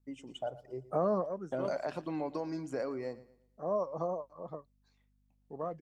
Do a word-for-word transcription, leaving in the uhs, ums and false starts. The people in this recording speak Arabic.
مفيش ومش عارف ايه. اه اه يعني بالظبط. اخدوا الموضوع ميمز قوي يعني. اه اه اه. وبعد